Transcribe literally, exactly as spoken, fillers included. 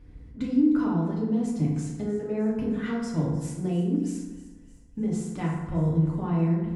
Do you call the domestics in an American household slaves?" Miss Stackpole inquired.